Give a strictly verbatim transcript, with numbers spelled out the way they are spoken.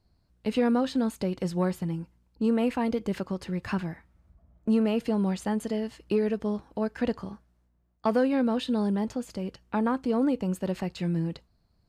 If your emotional state is worsening, you may find it difficult to recover. You may feel more sensitive, irritable, or critical. Although your emotional and mental state are not the only things that affect your mood,